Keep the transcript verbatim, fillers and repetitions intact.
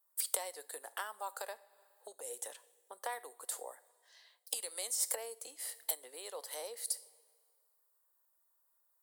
Of je tijden kunnen aanwakkeren, hoe beter, want daar doe ik het voor. Ieder mens is creatief en de wereld heeft